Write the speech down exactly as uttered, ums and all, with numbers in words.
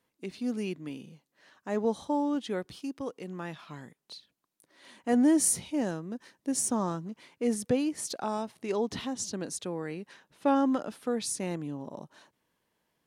if you lead me, I will hold your people in my heart. And this hymn, this song, is based off the Old Testament story from First Samuel.